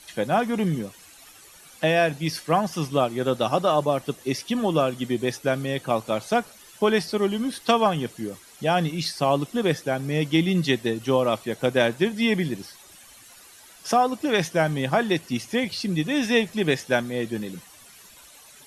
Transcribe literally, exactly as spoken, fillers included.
fena görünmüyor. Eğer biz Fransızlar ya da daha da abartıp Eskimolar gibi beslenmeye kalkarsak kolesterolümüz tavan yapıyor. Yani iş sağlıklı beslenmeye gelince de coğrafya kaderdir diyebiliriz. Sağlıklı beslenmeyi hallettiysek şimdi de zevkli beslenmeye dönelim.